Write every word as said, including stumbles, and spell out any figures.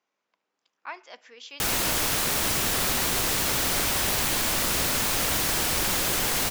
Aren't appreciative